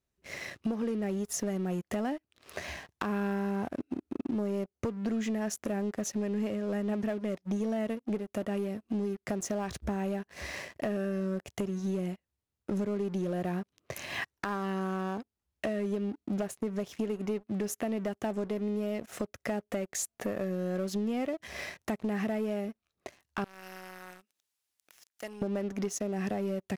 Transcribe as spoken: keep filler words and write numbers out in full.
mohli najít své majitele a moje poddružná stránka se jmenuje Lena Brauner Dealer, kde teda je můj kancelář Pája, který je v roli dílera a je vlastně ve chvíli, kdy dostane data ode mě, fotka, text, rozměr, tak nahraje a v ten moment, kdy se nahraje, tak